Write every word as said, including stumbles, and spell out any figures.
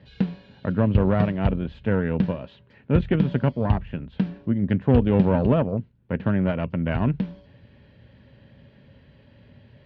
Our drums are routing out of this stereo bus. Now this gives us a couple options. We can control the overall level by turning that up and down.